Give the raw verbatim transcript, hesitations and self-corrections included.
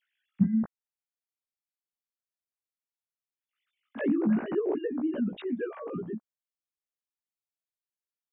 أيوة أنا عايز أقول لك دي لما تنزل حضرتك